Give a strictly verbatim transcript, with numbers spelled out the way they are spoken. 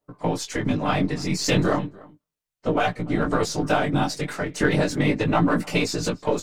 for post-treatment Lyme disease syndrome. The lack of universal diagnostic criteria has made the number of cases of post